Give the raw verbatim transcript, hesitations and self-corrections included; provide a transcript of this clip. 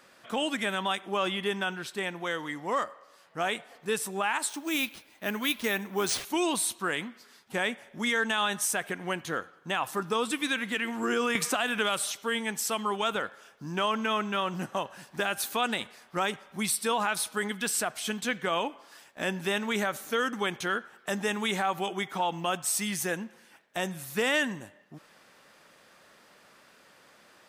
Cold again. I'm like, well, you didn't understand where we were, right? This last week and weekend was Fool's Spring, okay? We are now in second winter. Now, for those of you that are getting really excited about spring and summer weather, no, no, no, no. That's funny, right? We still have Spring of Deception to go, and then we have third winter, and then we have what we call mud season, and then